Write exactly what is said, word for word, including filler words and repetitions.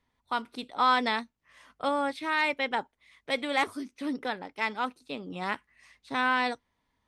ความคิดอ้อนะเออใช่ไปแบบไปดูแลคนจนก่อนละกันอ้อคิดอย่างเงี้ยใช่